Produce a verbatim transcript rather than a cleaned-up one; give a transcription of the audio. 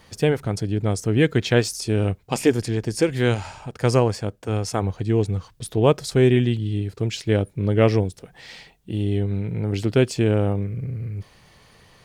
В конце девятнадцатого века часть последователей этой церкви отказалась от самых одиозных постулатов своей религии, в том числе от многоженства. И в результате